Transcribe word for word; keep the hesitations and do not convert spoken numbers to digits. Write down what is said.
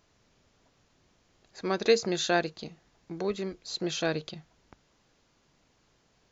смотреть смешарики будем смешарики